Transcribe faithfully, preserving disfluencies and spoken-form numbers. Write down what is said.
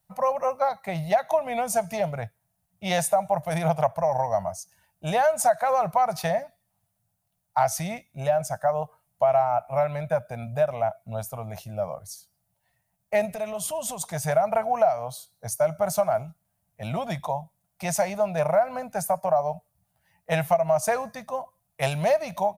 prórroga que ya culminó en septiembre y están por pedir otra prórroga más. Le han sacado al parche, ¿eh? Así le han sacado para realmente atenderla nuestros legisladores. Entre los usos que serán regulados está el personal, el lúdico, que es ahí donde realmente está atorado, el farmacéutico, el médico,